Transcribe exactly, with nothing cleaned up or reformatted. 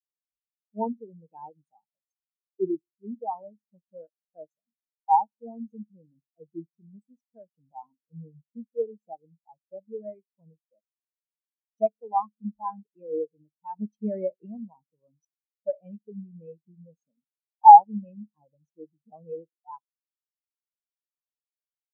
Forms are in the guidance office. It is three dollars per person. All forms and payments are due to Missus Kirschenbaum in room two forty-seven by February twenty-sixth. Check the lost and found areas in the cafeteria and locker rooms for anything you may be missing. All remaining items will be donated after.